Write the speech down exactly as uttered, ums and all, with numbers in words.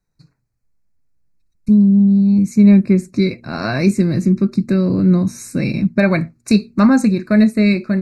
Sí, sino que es que, ay, se me hace un poquito, no sé. Pero bueno, sí, vamos a seguir con este, con